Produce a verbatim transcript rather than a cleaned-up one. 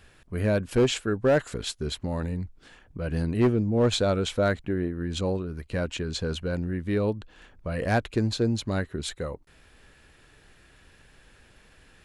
We had fish for breakfast this morning, but an even more satisfactory result of the catches has been revealed by Atkinson's microscope.